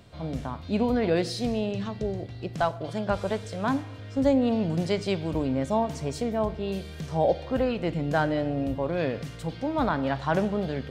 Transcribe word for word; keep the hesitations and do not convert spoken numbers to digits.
합니다. 이론을 열심히 하고 있다고 생각을 했지만 선생님 문제집으로 인해서 제 실력이 더 업그레이드 된다는 거를 저뿐만 아니라 다른 분들도